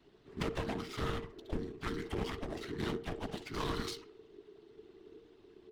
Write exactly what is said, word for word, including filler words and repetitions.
Metal Gear con plenitud de conocimiento, capacidades